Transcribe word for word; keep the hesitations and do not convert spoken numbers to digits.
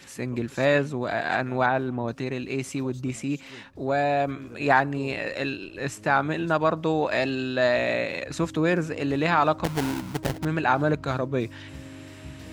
سنجل فاز وانواع المواتير الاي سي والدي سي. ويعني استعملنا برضو السوفت ويرز اللي ليها علاقه بتتميم الاعمال الكهربائيه.